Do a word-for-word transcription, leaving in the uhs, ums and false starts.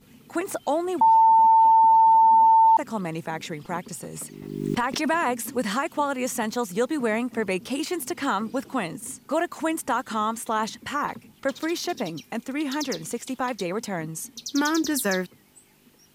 Quince only ethical manufacturing practices. Pack your bags with high-quality essentials you'll be wearing for vacations to come with Quince. Go to quince.com slash pack for free shipping and three sixty-five day returns. Mom deserved